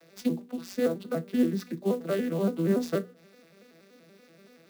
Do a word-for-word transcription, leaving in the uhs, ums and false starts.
cinco por cento daqueles que contraíram a doença